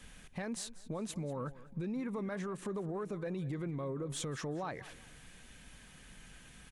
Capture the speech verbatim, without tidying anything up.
Hence, once more, the need of a measure for the worth of any given mode of social life.